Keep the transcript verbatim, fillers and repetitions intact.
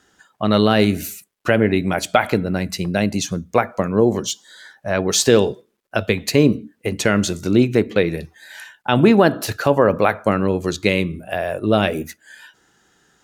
on a live Premier League match back in the nineteen nineties when Blackburn Rovers uh, were still a big team in terms of the league they played in. And we went to cover a Blackburn Rovers game uh, live.